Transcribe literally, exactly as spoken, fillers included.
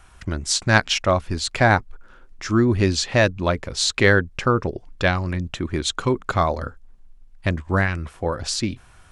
and snatched off his cap, drew his head like a scared turtle down into his coat collar, and ran for a seat.